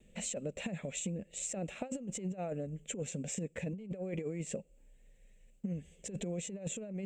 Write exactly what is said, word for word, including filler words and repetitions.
他想得太好心了，像他这么奸诈的人，做什么事肯定都会留一手。嗯，这毒现在虽然没